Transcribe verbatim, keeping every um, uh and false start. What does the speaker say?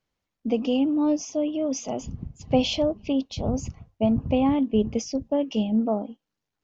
The game also uses special features when paired with the Super Game Boy.